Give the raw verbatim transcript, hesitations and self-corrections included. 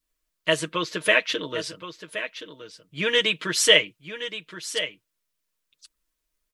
as opposed to factionalism. As opposed to factionalism. Unity per se. Unity per se.